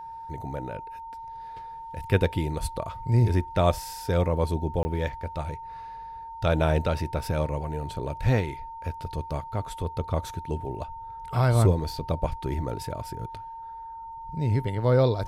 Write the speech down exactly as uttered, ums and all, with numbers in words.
niin kuin mennä, että et ketä kiinnostaa. Niin. Ja sitten taas seuraava sukupolvi ehkä tai, tai näin, tai sitä seuraava, niin on sellainen, että hei, että tota kaksituhattakaksikymmentäluvulla Aivan. Suomessa tapahtui ihmeellisiä asioita. Niin, hyvinkin voi olla.